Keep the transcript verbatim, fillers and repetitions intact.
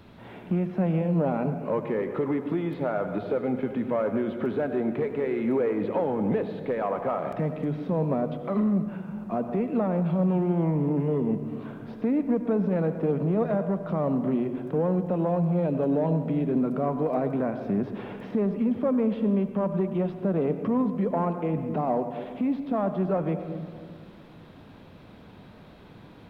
Yes, I am, Ron. Okay, could we please have the seven fifty-five News presenting K K U A's own Miss Kealakai? Thank you so much. Um, uh, Dateline Honolulu. State Representative Neil Abercrombie, the one with the long hair and the long beard and the goggle eyeglasses, says information made public yesterday proves beyond a doubt his charges of ex-